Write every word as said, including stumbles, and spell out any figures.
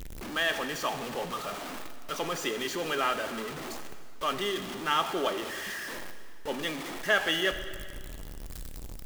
แม่คนที่สองของผมอะครับแล้วเขามาเสียในช่วงเวลาแบบนี้ตอนที่น้าป่วยผมยังแทบไปเยียบ